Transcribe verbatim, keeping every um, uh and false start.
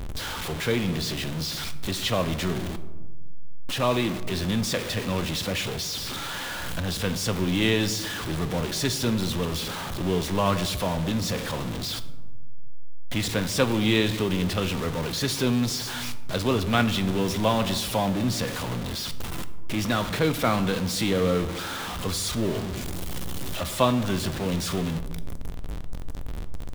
for trading decisions is Charlie Drew. Charlie is an insect technology specialist and has spent several years with robotic systems as well as the world's largest farmed insect colonies. He spent several years building intelligent robotic systems as well as managing the world's largest farmed insect colonies. He's now co-founder and C O O of Swarm, a fund that is deploying Swarm in